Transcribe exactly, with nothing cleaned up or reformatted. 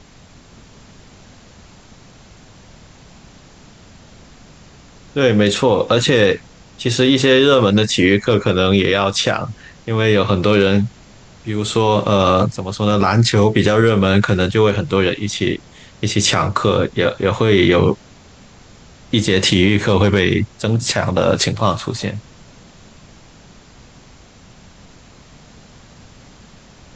对，没错，而且其实一些热门的体育课可能也要抢，因为有很多人，比如说呃，怎么说呢，篮球比较热门，可能就会很多人一起一起抢课，也也会有一节体育课会被争抢的情况出现。